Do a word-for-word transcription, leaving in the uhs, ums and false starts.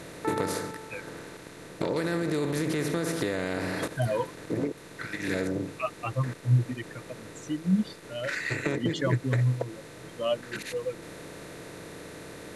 O önemli değil, o bizi kesmez ki ya. Ha, o. Lazım. Adam onu direkt kafadan silmiş. Daha iyi şampiyonluğu olur. Daha büyük olabilir.